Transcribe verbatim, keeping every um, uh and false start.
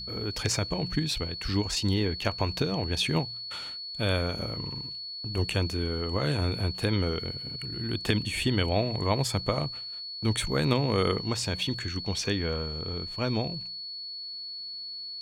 euh, très sympa en plus, bah, toujours signé Carpenter, bien sûr. Euh, donc un, de, ouais, un, un thème, euh, le, le thème du film est vraiment, vraiment sympa. Donc ouais, non, euh, moi c'est un film que je vous conseille euh, vraiment.